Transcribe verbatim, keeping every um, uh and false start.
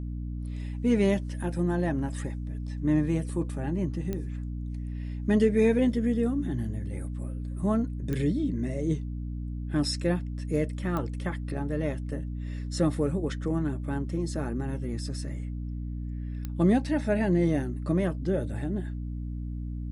Vi vet att hon har lämnat skeppet, men vi vet fortfarande inte hur. Men du behöver inte bry dig om henne nu, Leopold. Hon bryr mig. Hans skratt är ett kallt, kacklande läte som får hårstråna på Antins armar att resa sig. Om jag träffar henne igen kommer jag att döda henne.